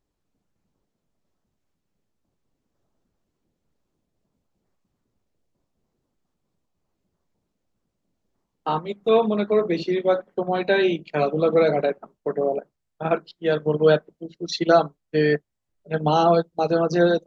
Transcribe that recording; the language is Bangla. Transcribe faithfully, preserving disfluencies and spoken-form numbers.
আমি তো মনে করো বেশিরভাগ সময়টাই খেলাধুলা করে কাটাইতাম ছোটবেলায়। আর কি আর বলবো, এত দুষ্টু ছিলাম যে মানে মা হয়- মাঝে মাঝে